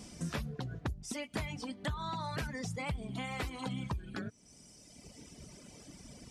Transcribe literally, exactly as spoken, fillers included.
See things you don't understand.